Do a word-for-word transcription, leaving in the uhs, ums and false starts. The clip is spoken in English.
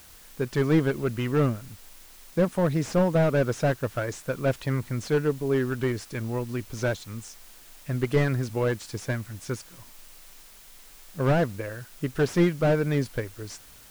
that to leave it would be ruin. Therefore he sold out at a sacrifice that left him considerably reduced in worldly possessions, and began his voyage to San Francisco. Arrived there, he perceived by the newspapers